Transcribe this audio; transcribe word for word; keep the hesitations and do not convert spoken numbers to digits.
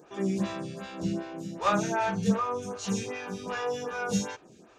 Why don't you wait up?